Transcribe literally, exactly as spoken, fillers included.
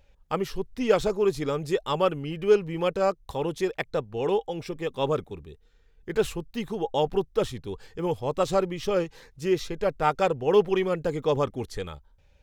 আমি সত্যিই আশা করেছিলাম যে আমার মিডওয়েল বীমাটা খরচের একটা বড় অংশকে কভার করবে। এটা সত্যিই খুব অপ্রত্যাশিত এবং হতাশার বিষয় যে সেটা টাকার বড় পরিমাণটাকে কভার করছে না।